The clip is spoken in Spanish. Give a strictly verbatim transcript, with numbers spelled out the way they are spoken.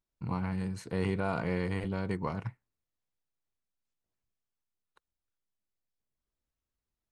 Bueno, es, es ir a, es ir a averiguar.